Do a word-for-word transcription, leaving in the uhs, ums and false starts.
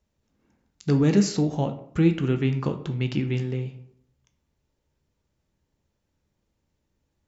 the weather's so hot pray to the rain god to make it rain leh